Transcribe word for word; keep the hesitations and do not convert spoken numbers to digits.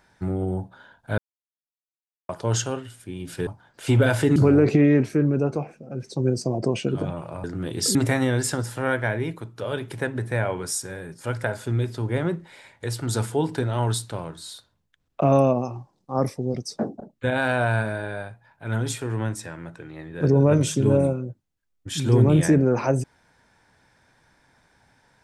اسمه أربعتاشر. في في في بقى فيلم بقول اسمه لك ايه، الفيلم ده تحفة ألف وتسعمية وسبعتاشر ده. اه اه فيلم اسم تاني انا لسه متفرج عليه، كنت قاري الكتاب بتاعه بس آه، اتفرجت على الفيلم لقيته جامد. اسمه ذا فولت ان اور ستارز. اه عارفه برضه. ده انا ماليش في الرومانسي عامة يعني، ده ده, ده الرومانسي مش لوني. ده، مش لوني الرومانسي يعني. الحزين.